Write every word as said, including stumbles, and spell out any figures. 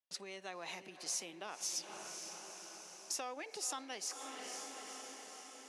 where they were happy to send us. So I went to Sunday school.